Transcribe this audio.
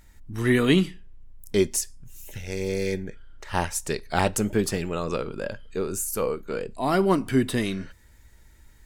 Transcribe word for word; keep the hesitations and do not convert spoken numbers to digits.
Really? It's fantastic. I had some poutine when I was over there. It was so good. I want poutine.